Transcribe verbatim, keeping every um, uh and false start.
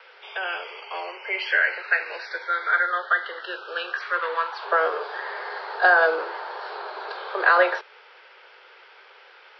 Um, oh, I'm pretty sure I can find most of them. I don't know if I can get links for the ones from um, from Alex.